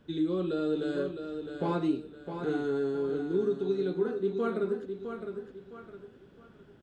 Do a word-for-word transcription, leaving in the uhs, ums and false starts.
இல்லையோ இல்லை அதில் பாதி நூறு தொகுதியில் கூட நிப்பாட்டுறதுக்கு நிப்பாட்டுறதுக்கு நிப்பாட்டுறதுக்கு